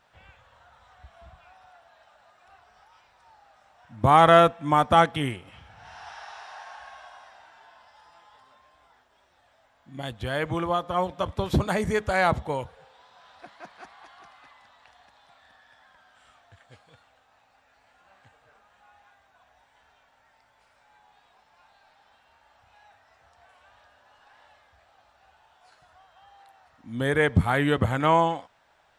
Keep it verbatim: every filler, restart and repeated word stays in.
भारत माता की। मैं जय बुलवाता हूं तब तो सुनाई देता है आपको। मेरे भाइयों बहनों,